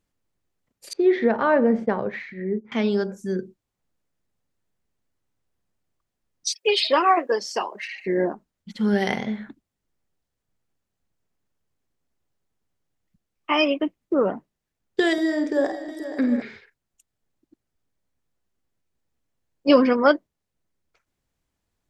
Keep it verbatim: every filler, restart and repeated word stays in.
七十二个小时猜一个字。七十二个小时，对，猜一个字。对对对，嗯，有什么